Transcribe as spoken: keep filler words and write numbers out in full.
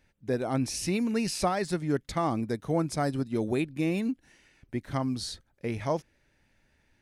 that unseemly size of your tongue that coincides with your weight gain becomes a health